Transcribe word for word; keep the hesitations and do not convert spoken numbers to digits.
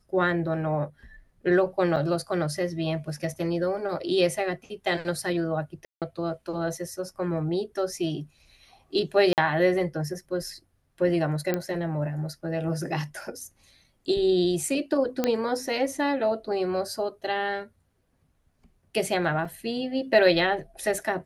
cuando no lo cono los conoces bien, pues que has tenido uno. Y esa gatita nos ayudó a quitar todo, todos esos como mitos y, y pues ya desde entonces pues, pues digamos que nos enamoramos pues de los gatos. Y sí, tu, tuvimos esa, luego tuvimos otra que se llamaba Phoebe, pero ella se escapó